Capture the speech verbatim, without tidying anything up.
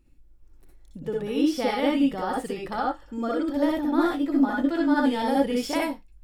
Dubai शैह्रै दी गास रेखा मरुथलै थमां इक मन भरमाने आह्‌ला द्रिश्श ऐ।